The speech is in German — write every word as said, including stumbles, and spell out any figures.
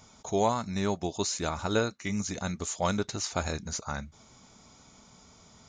Corps Neo Borussia Halle gingen sie ein befreundetes Verhältnis ein.